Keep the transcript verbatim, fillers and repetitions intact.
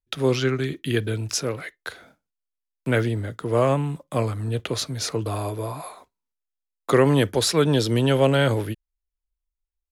tvořili jeden celek. Nevím jak vám, ale mně to smysl dává. Kromě posledně zmiňovaného